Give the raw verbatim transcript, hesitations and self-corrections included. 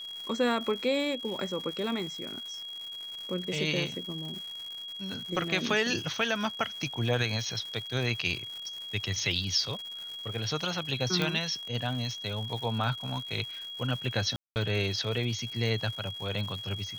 O sea, ¿por qué, como eso, por qué la mencionas? ¿Por qué se te Eh, hace como n- digna porque de fue el, mencionar? fue la más particular en ese aspecto de que, de que se hizo, porque las otras Ajá, aplicaciones eran este un poco más como que una aplicación sobre, sobre bicicletas para poder encontrar bicicletas